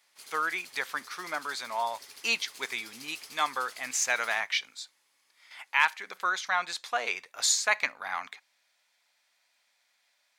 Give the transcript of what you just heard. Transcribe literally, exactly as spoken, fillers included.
thirty different crew members in all, each with a unique number and set of actions. After the first round is played, a second round